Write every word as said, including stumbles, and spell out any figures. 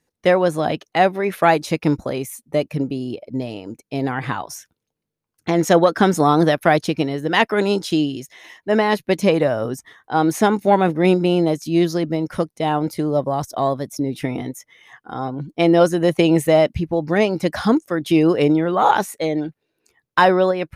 there was like every fried chicken place that can be named in our house. And so what comes along with that fried chicken is the macaroni and cheese, the mashed potatoes, um, some form of green bean that's usually been cooked down to have lost all of its nutrients. Um, and those are the things that people bring to comfort you in your loss. And I really